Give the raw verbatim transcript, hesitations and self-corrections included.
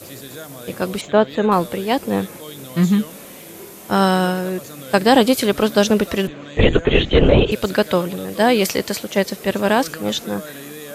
и как бы ситуация малоприятная, угу. а, тогда родители просто должны быть предупреждены и подготовлены. Да? Если это случается в первый раз, конечно,